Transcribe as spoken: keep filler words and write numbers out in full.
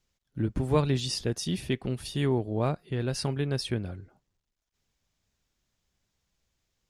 Le pouvoir législatif est confié au roi et à l'Assemblée nationale.